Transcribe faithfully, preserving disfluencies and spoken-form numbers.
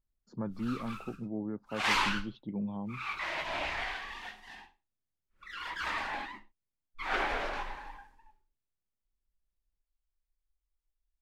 Mal die angucken, wo wir Freitag die Besichtigung haben.